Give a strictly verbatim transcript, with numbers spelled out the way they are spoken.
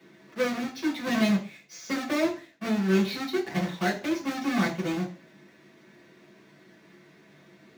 They want you to remain simple, relationship, and heart-based LinkedIn marketing